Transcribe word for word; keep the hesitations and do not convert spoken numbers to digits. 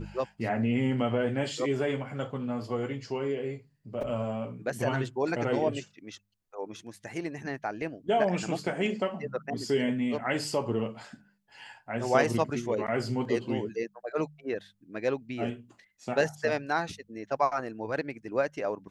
بالظبط. يعني ايه ما بقيناش ايه بالظبط. زي ما احنا كنا صغيرين شويه ايه بقى. بس انا مش درايف بقول لك ان هو مش ريش. مش هو مش مستحيل ان احنا نتعلمه، لا هو لا احنا مش ممكن مستحيل طبعا، نقدر نعمل بس كده يعني بالظبط. عايز صبر بقى. عايز هو عايز صبر صبر كتير شويه، وعايز مده لانه طويله. لانه مجاله كبير، مجاله كبير. اي بس صح ده ما صح. يمنعش ان طبعا المبرمج دلوقتي او